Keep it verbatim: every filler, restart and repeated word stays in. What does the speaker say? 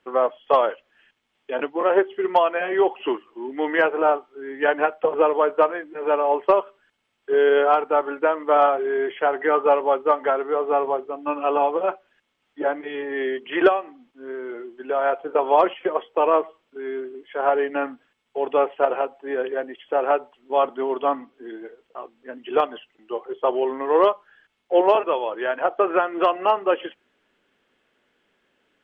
və s. Yəni, buna heç bir maneə yoxdur. Ümumiyyətlə, yəni hətta Azərbaycanı nəzərə alsaq, e, Ərdəbildən və e, Şərqi Azərbaycan, Qərbi Azərbaycandan əlavə, yəni Gilan e, vilayəti də var ki, Astaraz e, şəhəri ilə orada sərhəd, yəni iki sərhəd vardı, oradan e, yəni Gilan üstündə hesab olunur ora. Onlar da var. Yəni hətta Zəncandan da ki,